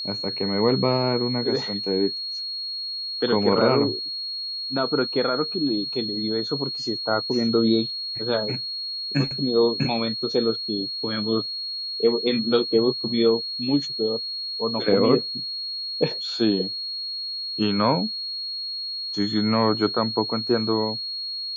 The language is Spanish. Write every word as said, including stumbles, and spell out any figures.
hasta que me vuelva a dar una gastroenteritis. Pero qué Como raro. raro. No, pero qué raro que le, que le dio eso porque si estaba comiendo bien. O sea, hemos tenido momentos en los que comemos, en en los que hemos comido mucho peor o no comido. Peor, sí. Y no, sí, sí, no, yo tampoco entiendo